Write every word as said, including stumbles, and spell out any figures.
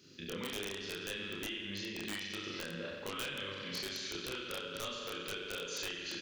ja muidu ehilised lendude liikmisi ja tühistatud lende. kolm lennujuhtimiskeskuse töötajad ja transporditöötajad streikisid